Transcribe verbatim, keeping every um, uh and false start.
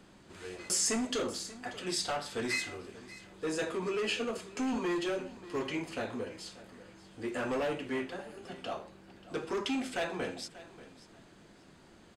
Symptoms actually starts very slowly. There is accumulation of two major protein fragments, the amyloid beta and the tau. The protein fragments